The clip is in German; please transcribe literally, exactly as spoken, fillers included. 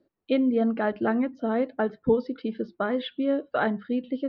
Indien galt lange Zeit als positives Beispiel für ein friedliches